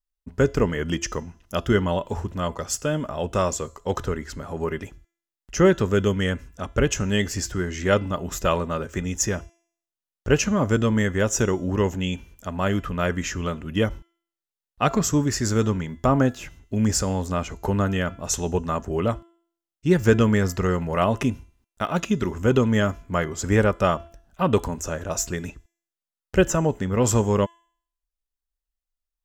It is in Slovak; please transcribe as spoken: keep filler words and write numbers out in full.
Petrom Jedličkom a tu je malá ochutnávka z tém a otázok, o ktorých sme hovorili. Čo je to vedomie a prečo neexistuje žiadna ustálená definícia? Prečo má vedomie viacero úrovní a majú tu najvyššiu len ľudia? Ako súvisí s vedomím pamäť, úmyselnosť nášho konania a slobodná vôľa? Je vedomie zdrojom morálky? A aký druh vedomia majú zvieratá a dokonca aj rastliny? Pred samotným rozhovorom